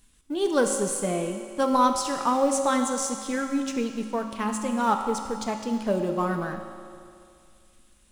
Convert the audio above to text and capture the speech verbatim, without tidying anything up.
Needless to say, the lobster always finds a secure retreat before casting off his protecting coat of armor.